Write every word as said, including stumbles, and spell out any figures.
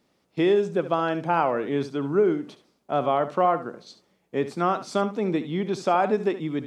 His divine power is the root of our progress. It's not something that you decided that you would